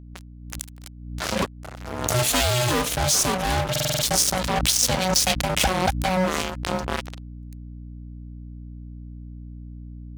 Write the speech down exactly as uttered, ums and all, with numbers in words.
First of all, just I hope students take control of their mind.